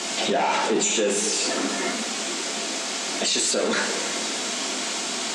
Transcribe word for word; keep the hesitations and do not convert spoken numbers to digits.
yeah, it's just, it's just so,